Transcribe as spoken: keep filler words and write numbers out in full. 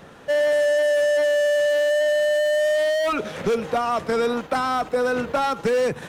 Del Tate, del Tate, del Tate,